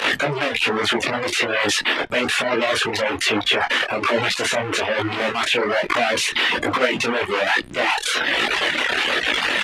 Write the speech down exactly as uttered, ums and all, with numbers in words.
Tom Hampshire was returned to us, made four years with old teacher, and promised to send to him, no matter at what price, the great deliverer, death.